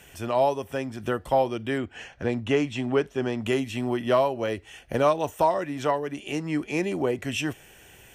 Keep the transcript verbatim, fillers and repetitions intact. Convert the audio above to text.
and all the things that they're called to do, and engaging with them, engaging with Yahweh. And all authority is already in you anyway, because you're